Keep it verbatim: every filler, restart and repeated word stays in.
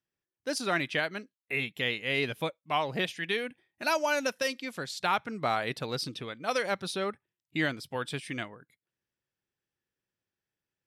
This is Arnie Chapman, aka the Football History Dude, and I wanted to thank you for stopping by to listen to another episode here on the Sports History Network.